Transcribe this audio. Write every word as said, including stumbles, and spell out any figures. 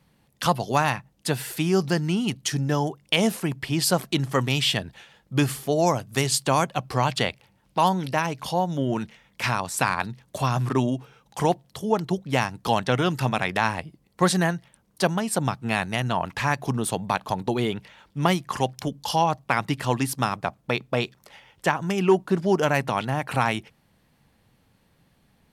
เขาบอกว่าจะ feel the need to know every piece of information before they start a project ต้องได้ข้อมูลข่าวสารความรู้ครบถ้วนทุกอย่างก่อนจะเริ่มทำอะไรได้เพราะฉะนั้นจะไม่สมัครงานแน่นอนถ้าคุณสมบัติของตัวเองไม่ครบทุกข้อตามที่เขาลิสต์มาแบบเป๊ะๆจะไม่ลุกขึ้นพูดอะไรต่อหน้าใคร